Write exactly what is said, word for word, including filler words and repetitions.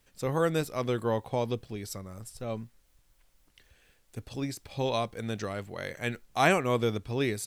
So her and this other girl called the police on us. So the police pull up in the driveway, and I don't know they're the police.